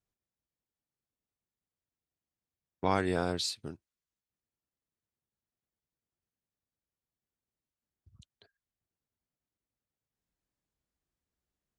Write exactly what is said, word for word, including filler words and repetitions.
Var ya Ersin'in.